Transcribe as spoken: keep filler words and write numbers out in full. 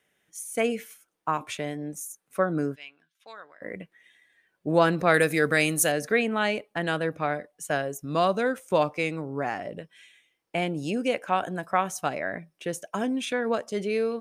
safe options for moving forward. One part of your brain says green light, another part says motherfucking red. And you get caught in the crossfire, just unsure what to do